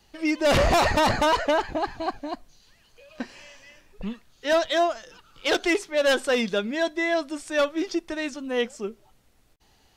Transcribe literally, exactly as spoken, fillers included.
Vida! eu, eu, eu tenho esperança ainda. Meu Deus do céu, vinte e três o Nexo.